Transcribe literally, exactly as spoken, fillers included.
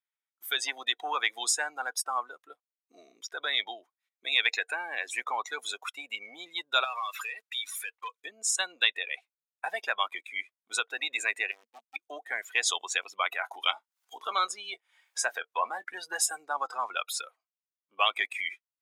Vous faisiez vos dépôts avec vos scènes dans la petite enveloppe, là. Hum, c'était bien beau. Mais avec le temps, ce vieux compte-là vous a coûté des milliers de dollars en frais, puis vous ne faites pas une scène d'intérêt. Avec la Banque Q, vous obtenez des intérêts et aucun frais sur vos services bancaires courants. Autrement dit, ça fait pas mal plus de scènes dans votre enveloppe, ça. Banque Q,